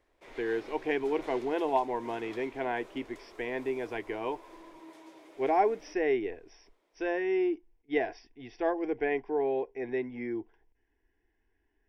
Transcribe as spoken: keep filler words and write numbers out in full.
there is, okay, but what if I win a lot more money? Then can I keep expanding as I go? What I would say is, say, yes, you start with a bankroll and then you